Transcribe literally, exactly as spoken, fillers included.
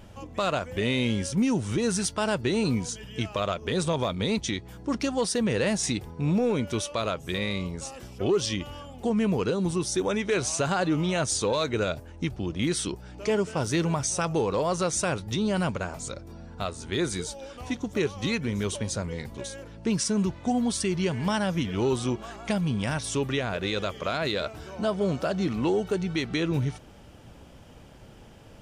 Parabéns, mil vezes parabéns. E parabéns novamente, porque você merece muitos parabéns. Hoje comemoramos o seu aniversário, minha sogra. E por isso, quero fazer uma saborosa sardinha na brasa. Às vezes, fico perdido em meus pensamentos, pensando como seria maravilhoso caminhar sobre a areia da praia, na vontade louca de beber um refrigerante